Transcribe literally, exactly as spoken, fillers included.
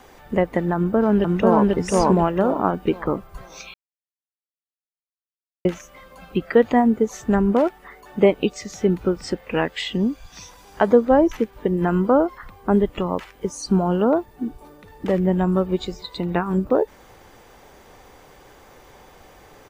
that the number on the number top on the is top smaller or bigger. If it is bigger than this number, then it's a simple subtraction. Otherwise, if the number on the top is smaller than the number which is written downward,